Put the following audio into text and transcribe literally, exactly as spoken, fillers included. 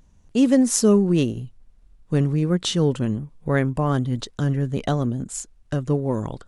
Even so we, when we were children, were in bondage under the elements of the world.